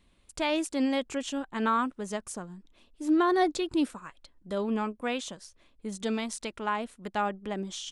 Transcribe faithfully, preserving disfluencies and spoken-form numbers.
His taste in literature and art was excellent, his manner dignified, though not gracious, his domestic life without blemish.